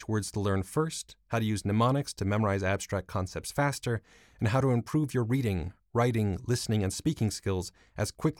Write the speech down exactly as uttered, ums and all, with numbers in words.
towards to learn first how to use mnemonics to memorize abstract concepts faster, and how to improve your reading, writing, listening, and speaking skills as quickly